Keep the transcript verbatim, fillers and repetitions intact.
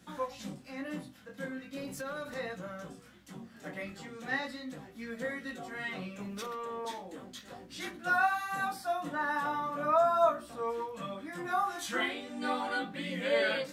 Before she entered the pearly gates of heaven, can't you imagine you heard the train blow? She blows so loud, oh so low, you know the train gonna be here.